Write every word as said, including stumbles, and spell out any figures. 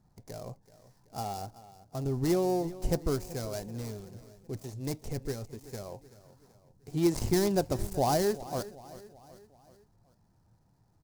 Go. Uh, on the Real Kipper show at noon, which is Nick Kiprios' show, he is hearing that the Flyers are